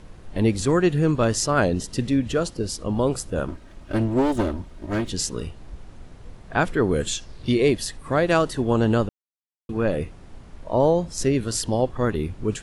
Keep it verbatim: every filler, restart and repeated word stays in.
and exhorted him by signs to do justice amongst them, and rule them righteously. After which the apes cried out to one another away, all save a small party which